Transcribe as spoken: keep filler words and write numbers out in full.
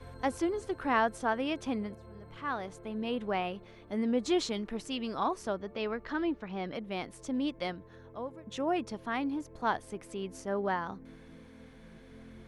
As soon as the crowd saw the attendants from the palace, they made way, and the magician, perceiving also that they were coming for him, advanced to meet them, overjoyed to find his plot succeed so well.